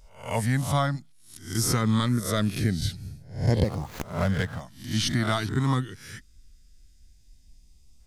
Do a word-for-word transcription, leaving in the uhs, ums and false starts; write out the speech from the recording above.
Auf jeden Fall ist da ein Mann mit seinem Kind. Herr Becker. Beim Bäcker. Ich stehe da, ich bin immer...